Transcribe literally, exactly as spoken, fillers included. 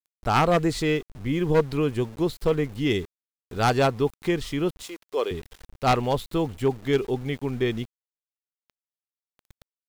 তাঁর আদেশে বীরভদ্র যজ্ঞস্থলে গিয়ে রাজা দক্ষের শিরচ্ছেদ করে তাঁর মস্তক যজ্ঞের অগ্নিকুণ্ডে নিক্ষেপ